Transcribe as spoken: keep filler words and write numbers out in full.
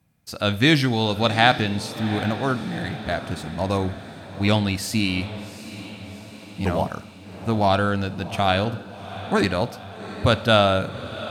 a visual of what happens through an ordinary baptism, although we only see you the know, water, the water and the, the child or the adult. But uh,